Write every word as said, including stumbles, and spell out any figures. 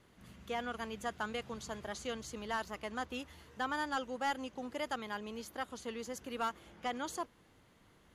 que han organitzat també concentracions similars aquest matí, demanant al govern i concretament al ministre José Luis Escrivá que no s'ha